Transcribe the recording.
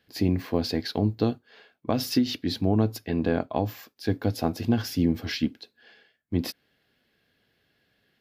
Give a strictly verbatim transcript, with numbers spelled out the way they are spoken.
zehn vor sechs unter, was sich bis Monatsende auf ca. zwanzig nach sieben verschiebt. Mit